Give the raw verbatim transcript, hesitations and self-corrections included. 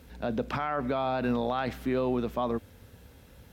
uh, the power of God and a life filled with the Father.